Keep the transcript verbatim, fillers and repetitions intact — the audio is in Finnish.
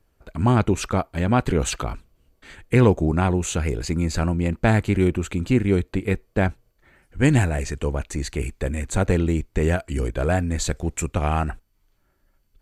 Maatuska ja Matrjoska. Elokuun alussa Helsingin Sanomien pääkirjoituskin kirjoitti, että venäläiset ovat siis kehittäneet satelliitteja, joita lännessä kutsutaan